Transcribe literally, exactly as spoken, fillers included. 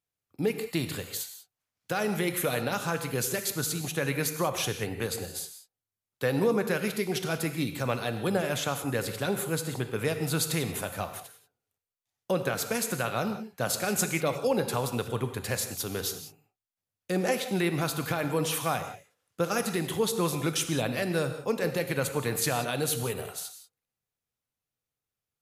Mick Dietrichs. Dein Weg für ein nachhaltiges sechs- bis siebenstelliges Dropshipping-Business. Denn nur mit der richtigen Strategie kann man einen Winner erschaffen, der sich langfristig mit bewährten Systemen verkauft. Und das Beste daran, das Ganze geht auch ohne tausende Produkte testen zu müssen. Im echten Leben hast du keinen Wunsch frei. Bereite dem trostlosen Glücksspiel ein Ende und entdecke das Potenzial eines Winners.